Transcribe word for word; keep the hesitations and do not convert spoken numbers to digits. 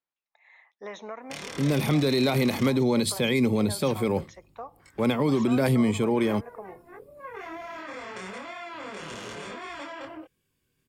إن الحمد لله نحمده ونستعينه ونستغفره ونعوذ بالله من شرور أنفسنا